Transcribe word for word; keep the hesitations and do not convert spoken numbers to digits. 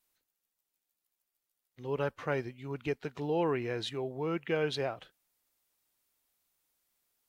Lord, I pray that you would get the glory as your word goes out.